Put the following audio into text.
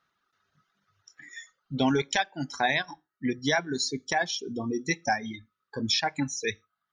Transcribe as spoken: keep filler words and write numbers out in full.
Dans le cas contraire, le diable se cache dans les détails, comme chacun sait.